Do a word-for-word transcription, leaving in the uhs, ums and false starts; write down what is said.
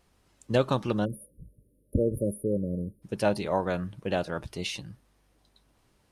No compliment, praise without ceremony, without the organ, without repetition.